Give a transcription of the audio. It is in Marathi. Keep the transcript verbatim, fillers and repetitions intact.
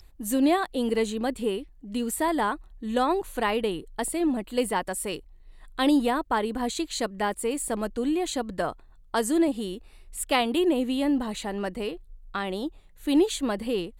जुन्या इंग्रजीमध्ये दिवसाला 'लाँग फ्रायडे' असे म्हटले जात असे आणि या पारिभाषिक शब्दाचे समतुल्य शब्द अजूनही स्कॅन्डिनेव्हियन भाषांमध्ये आणि फिनिशमध्ये